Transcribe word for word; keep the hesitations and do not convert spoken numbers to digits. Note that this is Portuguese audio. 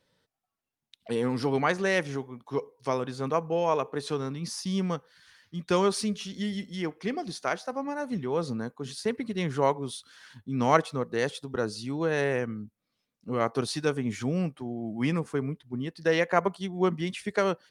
É um jogo mais leve, jogo valorizando a bola, pressionando em cima. Então eu senti e e o clima do estádio estava maravilhoso, né, sempre que tem jogos em norte, nordeste do Brasil, eh, a torcida vem junto, o hino foi muito bonito, e daí acaba que o ambiente fica